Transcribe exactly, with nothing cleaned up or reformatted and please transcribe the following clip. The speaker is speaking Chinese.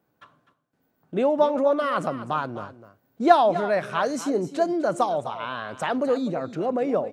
刘邦说：“那怎么办呢？要是这韩信真的造反，咱不就一点辙没有